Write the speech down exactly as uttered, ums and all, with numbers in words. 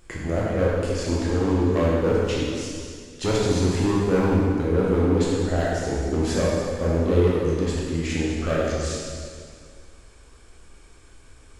could not help kissing Tony on both cheeks, just as if he had been the Reverend Mister Paxton himself on the day of the distribution of prizes.